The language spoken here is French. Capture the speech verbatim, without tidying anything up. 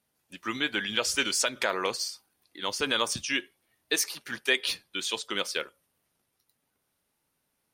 Diplômé de l'université de San Carlos, il enseigne à l'Institut Esquipultec de sciences commerciales.